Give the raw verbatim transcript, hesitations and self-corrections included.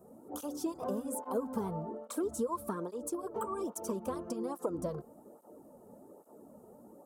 Kitchen is open. Treat your family to a great takeout dinner from Dun.